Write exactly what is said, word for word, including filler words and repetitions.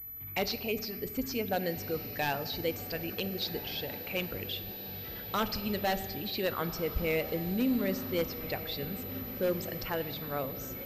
Educated at the City of London School for Girls, she later studied English literature at Cambridge. After university, she went on to appear in numerous theatre productions, films and television roles.